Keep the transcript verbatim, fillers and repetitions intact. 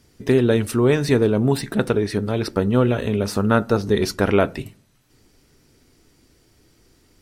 La influencia de la música tradicional española en las sonatas de Scarlatti.